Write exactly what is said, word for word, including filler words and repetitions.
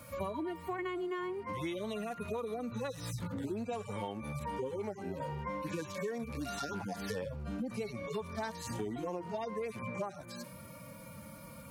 Home at four ninety-nine? We only have to go to one place. Greenbelt Home, William Orlando. Because during the time sale, we're getting book packs for you on a wide range of products.